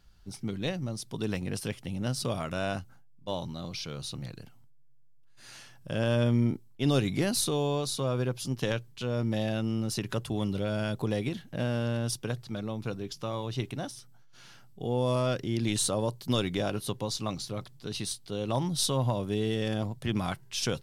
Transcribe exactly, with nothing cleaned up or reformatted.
minst mulig, mens på de lengre strekningene så er det bane og sjø som gjelder. Um, I Norge så, så er vi representert med en cirka to hundre kolleger, eh, spredt mellom Fredrikstad og Kirkenes. Og i lys av at Norge er et såpass langstrakt kystland, så har vi primært sjø,